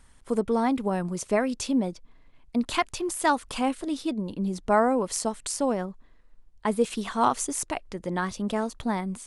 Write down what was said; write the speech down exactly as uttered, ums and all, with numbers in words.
for the blindworm was very timid, and kept himself carefully hidden in his burrow of soft soil, as if he half suspected the nightingale's plans.